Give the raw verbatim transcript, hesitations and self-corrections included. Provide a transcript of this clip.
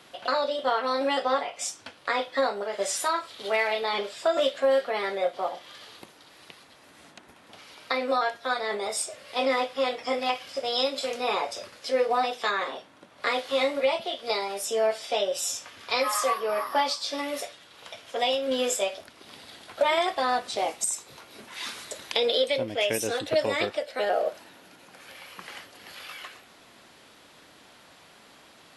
Aldebar on robotics. I come with the software and I'm fully programmable. I'm autonomous and I can connect to the internet through Wi-Fi. I can recognize your face, answer your questions, play music, grab objects, and even play soccer like a pro.